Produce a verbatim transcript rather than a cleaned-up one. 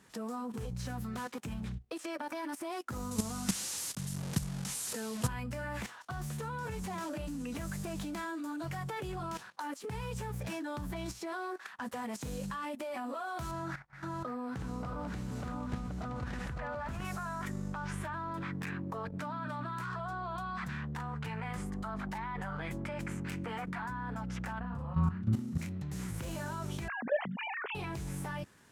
The world witch of marketing 市場での成功 The Winder of Storytelling 魅力的な物語を Archmage of Innovation 新しいアイデアを The Labor of Sound 音の魔法 Alchemist of Analytics データの力を